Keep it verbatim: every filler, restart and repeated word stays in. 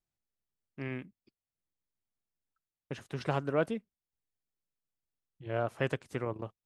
امم ما شفتوش لحد دلوقتي؟ يا فايتك كتير والله.